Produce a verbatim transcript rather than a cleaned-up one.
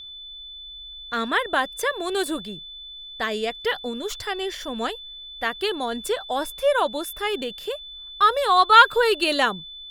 আমার বাচ্চা মনোযোগী, তাই একটা অনুষ্ঠানের সময় তাকে মঞ্চে অস্থির অবস্থায় দেখে আমি অবাক হয়ে গেলাম!